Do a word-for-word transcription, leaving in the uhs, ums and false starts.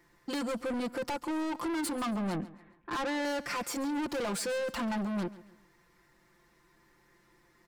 लोगोफोरनि खोथाखौ खोनासंनांगौमोन आरो खाथिनि हटेलावसो थांनांगौमोन।